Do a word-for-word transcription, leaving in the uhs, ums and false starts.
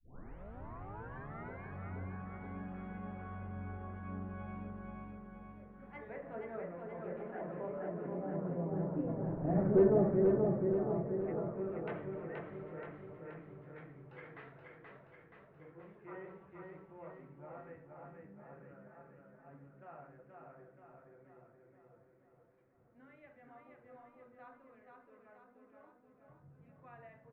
Noi abbiamo ascoltato il quale